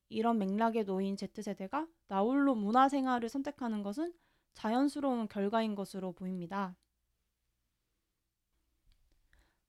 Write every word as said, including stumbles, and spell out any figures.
이런 맥락에 놓인 Z세대가 나홀로 문화생활을 선택하는 것은 자연스러운 결과인 것으로 보입니다.